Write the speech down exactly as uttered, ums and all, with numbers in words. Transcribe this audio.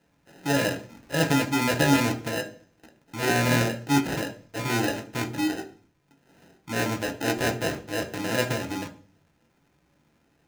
آخر في مثلا ما تنسى أهلا تنسى ما